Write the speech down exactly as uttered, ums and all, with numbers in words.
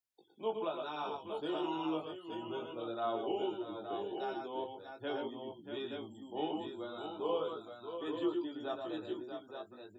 No Planalto, sem Lula, sem governo federal, outro governador, reuniu mesmo, outros governadores, pediu que eles apresentem